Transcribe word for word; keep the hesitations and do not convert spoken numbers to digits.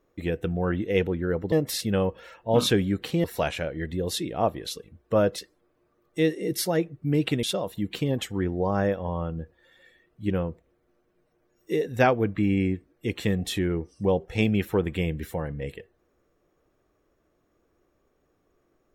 you get, the more able you're able to, you know, also you can't flash out your D L C, obviously, but it, it's like making it yourself. You can't rely on, you know, it, that would be akin to, well, pay me for the game before I make it.